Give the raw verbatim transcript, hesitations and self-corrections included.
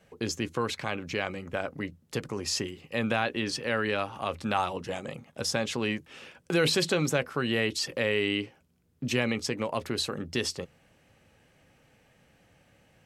is the first kind of jamming that we typically see, and that is area of denial jamming. Essentially, there are systems that create a jamming signal up to a certain distance.